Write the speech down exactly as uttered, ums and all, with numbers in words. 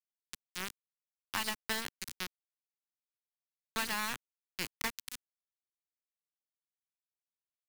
à la fin. Voilà.